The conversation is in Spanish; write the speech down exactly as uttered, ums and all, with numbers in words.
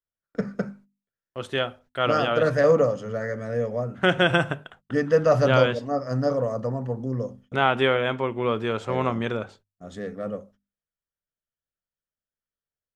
Hostia, claro, Nada, ya ves. trece euros, o sea que me da igual. Yo intento hacer Ya todo por ves. na- en negro, a tomar por culo. Nada, tío, que le den por culo, tío. Sí, Somos unos va. mierdas. Así, claro.